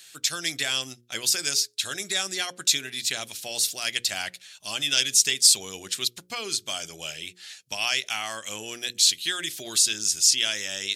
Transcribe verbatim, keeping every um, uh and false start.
for turning down, I will say this, turning down the opportunity to have a false flag attack on United States soil, which was proposed, by the way, by our own security forces, the C I A,